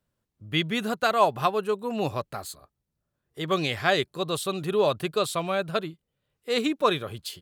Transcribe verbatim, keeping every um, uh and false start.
ବିବିଧତାର ଅଭାବ ଯୋଗୁଁ ମୁଁ ହତାଶ, ଏବଂ ଏହା ଏକ ଦଶନ୍ଧିରୁ ଅଧିକ ସମୟ ଧରି ଏହିପରି ରହିଛି।